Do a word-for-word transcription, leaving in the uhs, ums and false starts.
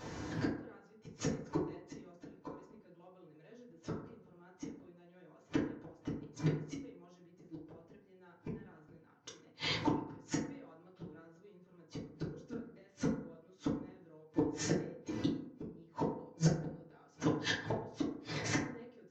razviti svet konekcije i ostalih korisnika globalne mreže, da svaka informacija koju na njoj ostane postane ispreciva i može biti zloupotrebljena na razne načine. Koliko je Srbija odmakla u razvoju informacionog društva, gde se u odnosu na Evropu, svet i njihovo zakonodavstvo. Ovo su samo neke od